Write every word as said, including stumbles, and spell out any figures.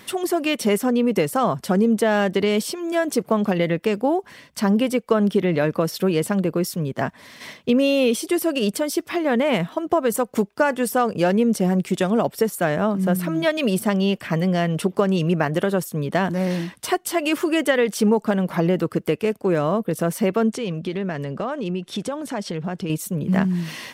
총석의 재선임이 돼서 전임자들의 십 년 집권 관례를 깨고 장기 집권 길을 열 것으로 예상되고 있습니다. 이미 시 주석이 이천십팔 년에 헌법에서 국가주석 연임 제한 규정을 없앴어요. 그래서 음. 삼 년임 이상이 가능한 조건이 이미 만들어졌습니다. 네. 차차기 후계자를 지목하는 관례도 그때 깼고요. 그래서 세 번째 임기를 맡는 건 이미 기정사실화돼 있습니다. 음.